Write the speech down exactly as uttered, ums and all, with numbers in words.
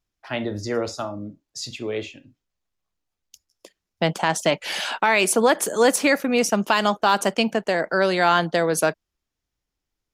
kind of zero-sum situation. Fantastic. All right, so let's let's hear from you some final thoughts. I think that there earlier on there was a